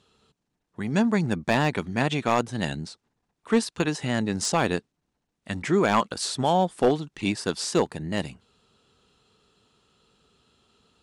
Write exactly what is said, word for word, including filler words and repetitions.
Remembering the bag of magic odds and ends, Chris put his hand inside it and drew out a small folded piece of silk and netting.